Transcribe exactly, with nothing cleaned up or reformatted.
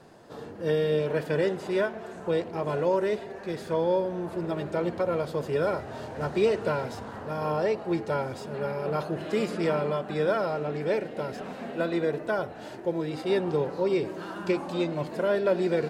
Eh, referencia pues a valores que son fundamentales para la sociedad: la pietas, la equitas, la, la justicia, la piedad, la libertas, la libertad, como diciendo, oye, que quien nos trae la libertad